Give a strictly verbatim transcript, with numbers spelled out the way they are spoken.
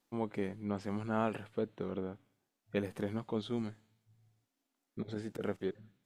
como que no hacemos nada al respecto, ¿verdad? El estrés nos consume. No sé si te refieres.